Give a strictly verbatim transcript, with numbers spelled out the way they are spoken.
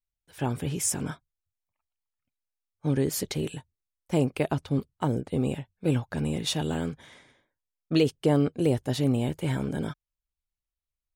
framför hissarna. Hon ryser till, tänker att hon aldrig mer vill åka ner i källaren. Blicken letar sig ner till händerna.